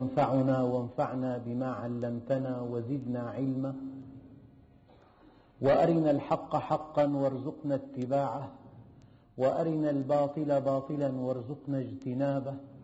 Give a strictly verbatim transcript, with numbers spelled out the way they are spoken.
ينفعنا وانفعنا بما علمتنا وزدنا علما، وأرنا الحق حقا وارزقنا اتباعه، وأرنا الباطل باطلا وارزقنا اجتنابه،